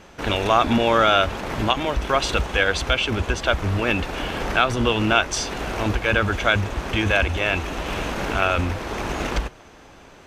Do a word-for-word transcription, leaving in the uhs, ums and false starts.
And a lot more, uh, a lot more thrust up there, especially with this type of wind. That was a little nuts. I don't think I'd ever try to do that again. Um,